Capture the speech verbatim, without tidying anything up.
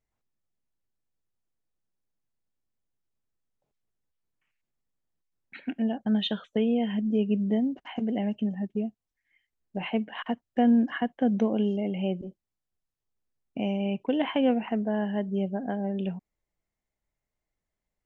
لا، انا شخصيه هاديه جدا، بحب الاماكن الهاديه. بحب حتى حتى الضوء ال- الهادي. آه كل حاجه بحبها هاديه بقى اللي